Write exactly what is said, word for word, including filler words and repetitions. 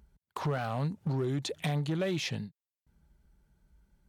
Crown root angulation.